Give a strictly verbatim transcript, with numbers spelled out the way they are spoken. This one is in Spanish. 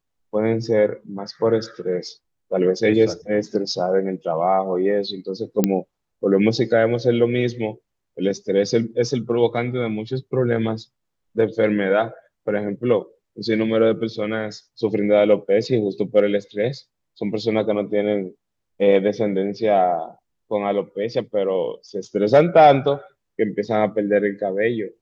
pueden ser más por estrés. Tal vez ella Exacto. esté estresada en el trabajo y eso, entonces como volvemos y caemos en lo mismo, el estrés el- es el provocante de muchos problemas de enfermedad. Por ejemplo, un sinnúmero de personas sufriendo de alopecia justo por el estrés. Son personas que no tienen eh, descendencia con alopecia, pero se estresan tanto que empiezan a perder el cabello.